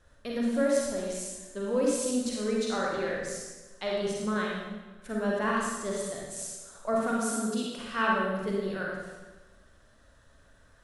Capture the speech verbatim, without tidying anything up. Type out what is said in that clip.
In the first place, the voice seemed to reach our ears, at least mine, from a vast distance, or from some deep cavern within the earth.